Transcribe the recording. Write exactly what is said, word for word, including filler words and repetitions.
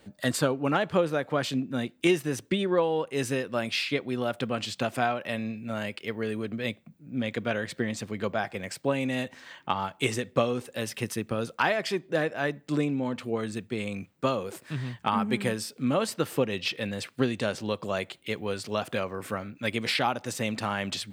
And so when I pose that question, like, is this B-roll? Is it like, shit, we left a bunch of stuff out and like it really would make make a better experience if we go back and explain it? Uh, is it both, as Kitsy posed? I actually I, I lean more towards it being both mm-hmm. Uh, mm-hmm. because most of the footage in this really does look like it was left over from, like it was shot at the same time, just